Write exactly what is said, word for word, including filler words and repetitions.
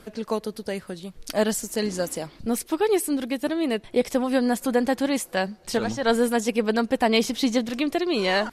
Tylko o to tutaj chodzi. Resocjalizacja. No spokojnie są drugie terminy. Jak to mówią, na studenta turystę. Trzeba Czemu? się rozeznać, jakie będą pytania i się przyjdzie w drugim terminie.